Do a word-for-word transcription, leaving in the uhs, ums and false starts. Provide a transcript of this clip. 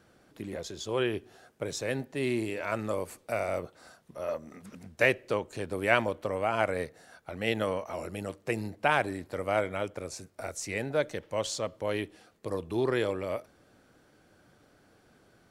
Gli assessori presenti hanno uh, uh, detto che dobbiamo trovare, almeno, o almeno tentare di trovare un'altra azienda che possa poi produrre